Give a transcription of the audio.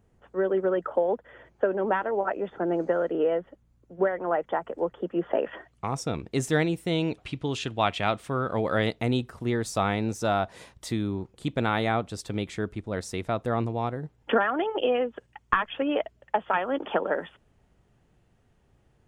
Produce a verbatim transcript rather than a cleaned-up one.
really, really cold. So no matter what your swimming ability is, wearing a life jacket will keep you safe. Awesome. Is there anything people should watch out for, or, or any clear signs uh, to keep an eye out just to make sure people are safe out there on the water? Drowning is actually a silent killer.